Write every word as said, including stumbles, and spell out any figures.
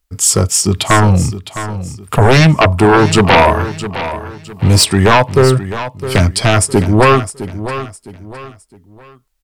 It sets the tone. Kareem Abdul-Jabbar, mystery author, fantastic work.